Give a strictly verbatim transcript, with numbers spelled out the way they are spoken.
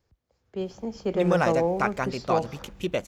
Pesня นี่เมื่อไหร่จะ Сиреноголового ตัดการติดต่อ จาก Psop พี่พี่เป็ด